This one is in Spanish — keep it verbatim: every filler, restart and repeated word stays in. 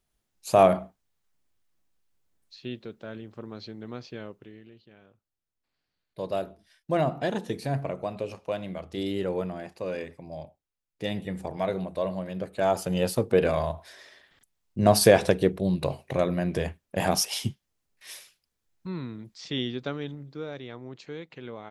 ¿sabes? Sí, total, información demasiado privilegiada. Total. Bueno, hay restricciones para cuánto ellos pueden invertir o bueno, esto de como tienen que informar como todos los movimientos que hacen y eso, pero no sé hasta qué punto realmente es así. Hmm, sí, yo también dudaría mucho de que lo haga.